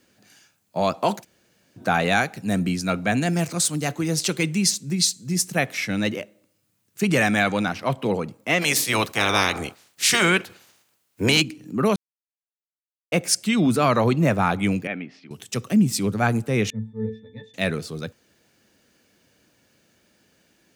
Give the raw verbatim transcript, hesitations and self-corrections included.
A aktiválják, nem bíznak benne, mert azt mondják, hogy ez csak egy dis, dis, distraction, egy figyelemelvonás attól, hogy emissziót kell vágni. Sőt, még rossz excuse arra, hogy ne vágjunk emissziót. Csak emissziót vágni teljesen fölösleges. Erről szól.